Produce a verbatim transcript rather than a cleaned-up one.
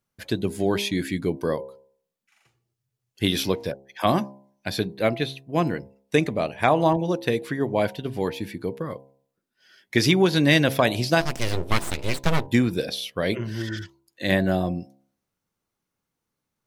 have to divorce you if you go broke. He just looked at me. Huh? I said, I'm just wondering. Think about it. How long will it take for your wife to divorce you if you go broke? Because he wasn't in a fight. He's not like he's going to do this, right? Mm-hmm. And um,